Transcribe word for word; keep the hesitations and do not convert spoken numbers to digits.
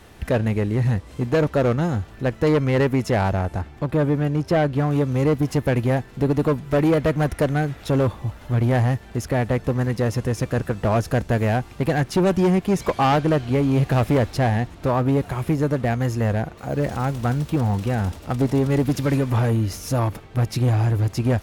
करने के लिए है। इधर करो ना, लगता है ये मेरे पीछे आ रहा था। ओके अभी मैं नीचे आ गया हूँ, ये मेरे पीछे पड़ गया। देखो देखो बड़ी अटैक मत करना। चलो बढ़िया है, इसका अटैक तो मैंने जैसे तैसे कर कर डॉज करता गया। लेकिन अच्छी बात यह है कि इसको आग लग गया, ये काफी अच्छा है। तो अभी ये काफी ज्यादा डैमेज ले रहा है। अरे आग बंद क्यों हो गया? अभी तो ये मेरे पीछे पड़ गया। भाई साहब बच गया यार, बच गया।